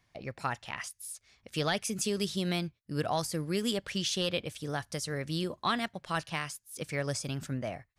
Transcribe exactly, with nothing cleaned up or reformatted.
your podcasts. If you like Sincerely Human, we would also really appreciate it if you left us a review on Apple Podcasts if you're listening from there.